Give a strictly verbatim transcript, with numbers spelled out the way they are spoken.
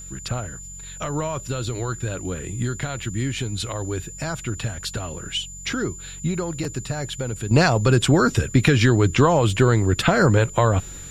retire. A Roth doesn't work that way. Your contributions are with after-tax dollars. True, you don't get the tax benefit now, but it's worth it because your withdrawals during retirement are a